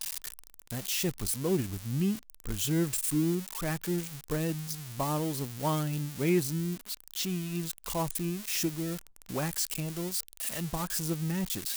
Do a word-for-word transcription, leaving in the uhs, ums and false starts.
That ship was loaded with meat, preserved food, crackers, breads, bottles of wine, raisins, cheese, coffee, sugar, wax candles, and boxes of matches.